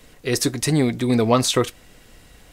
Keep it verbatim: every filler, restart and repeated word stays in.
is to continue doing the one stroke